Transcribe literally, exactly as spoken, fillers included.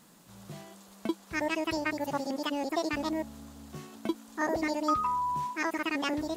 아우라는 살인과 비구스 거리 인기가 느리 소개비 담배무 어우리 마이르미 아오서 가사감다 움기르